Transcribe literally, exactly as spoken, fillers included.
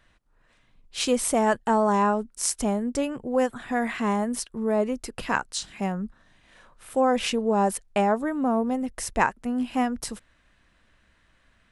she said aloud, standing with her hands ready to catch him, for she was every moment expecting him to